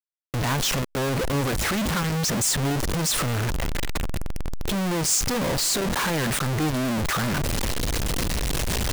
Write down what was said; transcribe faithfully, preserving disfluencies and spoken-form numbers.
Bachelor rolled over three times and smoothed his fur. He was still so tired from being in the trap.